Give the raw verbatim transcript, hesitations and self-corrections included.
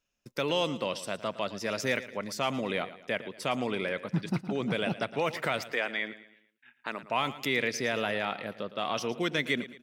sitten Lontoossa ja tapasin siellä serkkuani Samulia, terkut Samulille, joka tietysti kuuntelee tätä podcastia, niin hän on pankkiiri siellä ja, ja tota, asuu kuitenkin